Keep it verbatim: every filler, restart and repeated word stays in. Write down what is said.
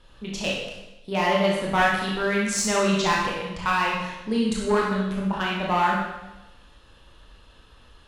You take," he added as the barkeeper, in snowy jacket and tie, leaned toward them from behind the bar.